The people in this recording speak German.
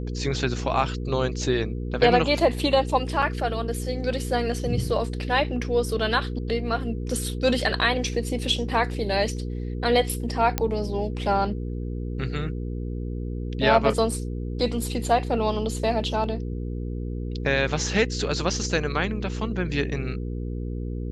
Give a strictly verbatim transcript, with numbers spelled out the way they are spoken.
beziehungsweise vor acht, neun, zehn. Da ja, da noch... geht halt viel dann vom Tag verloren. Deswegen würde ich sagen, dass wir nicht so oft Kneipentours oder Nachtleben machen. Das würde ich an einem spezifischen Tag vielleicht, am letzten Tag oder so planen. Mhm. Ja, ja aber... weil sonst geht uns viel Zeit verloren und das wäre halt schade. Äh, was hältst du, also was ist deine Meinung davon, wenn wir in